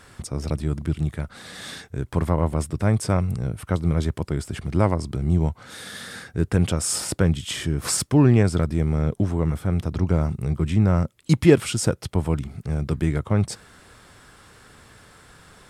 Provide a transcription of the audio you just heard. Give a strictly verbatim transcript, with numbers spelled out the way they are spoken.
z radioodbiornika porwała was do tańca. W każdym razie po to jesteśmy dla was, by miło ten czas spędzić wspólnie z radiem U W M F M. Ta druga godzina i pierwszy set powoli dobiega końca.